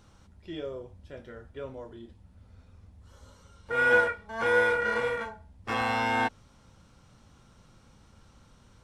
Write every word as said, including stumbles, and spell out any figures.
Keogh, Chanter, Gilmore, Reed.